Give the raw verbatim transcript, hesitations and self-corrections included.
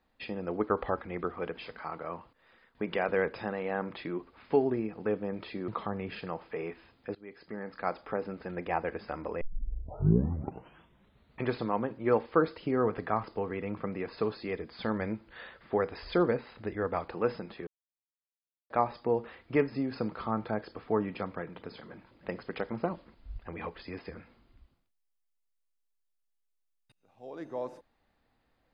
in the Wicker Park neighborhood of Chicago. We gather at ten a.m. to fully live into incarnational faith as we experience God's presence in the gathered assembly. In just a moment, you'll first hear with a gospel reading from the associated sermon for the service that you're about to listen to. The gospel gives you some context before you jump right into the sermon. Thanks for checking us out, and we hope to see you soon. The Holy Gospel